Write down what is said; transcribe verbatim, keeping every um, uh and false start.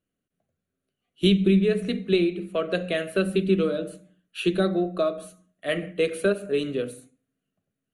He previously played for the Kansas City Royals, Chicago Cubs, and Texas Rangers.